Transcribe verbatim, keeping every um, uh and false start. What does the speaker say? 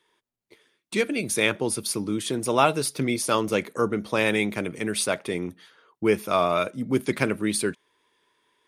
Do you have any examples of solutions? A lot of this to me sounds like urban planning kind of intersecting with uh, with the kind of research.